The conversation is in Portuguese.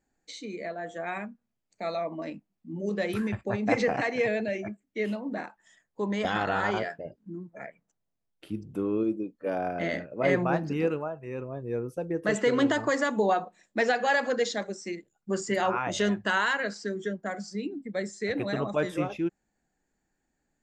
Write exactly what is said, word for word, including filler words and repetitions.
ela já fala, ó, mãe, muda aí, me põe vegetariana aí, porque não dá. Comer raia, Caraca, não vai. que doido, É, cara. é Vai, muito maneiro, doido. maneiro, maneiro. Eu não sabia Mas dessas tem coisas, muita não. coisa boa. Mas agora eu vou deixar você, você ao Ah, é. jantar, o seu jantarzinho, que vai ser, É que não tu é? não Uma pode feijoada. sentir